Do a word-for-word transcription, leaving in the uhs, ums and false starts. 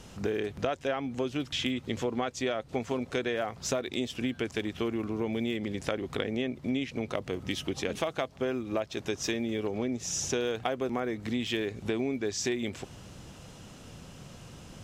de date. Am văzut și informația conform căreia s-ar instrui pe teritoriul României militari ucrainieni, nici nu încap pe discuția. Fac apel la cetățenii români să aibă mare grijă de unde se informează